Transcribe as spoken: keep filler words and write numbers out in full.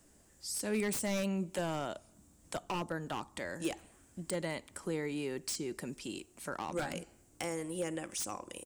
So you're saying the the Auburn doctor yeah. didn't clear you to compete for Auburn? Right, and he had never saw me.